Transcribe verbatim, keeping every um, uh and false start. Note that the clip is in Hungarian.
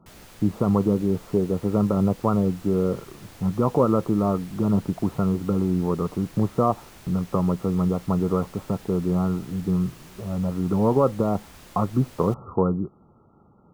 hiszem, hogy egészséges. Az embernek van egy gyakorlatilag genetikusan is belőívódott ritmusa, nem tudom, hogy hogy mondják magyarul ezt a circadian rhythm nevű dolgot, de az biztos, hogy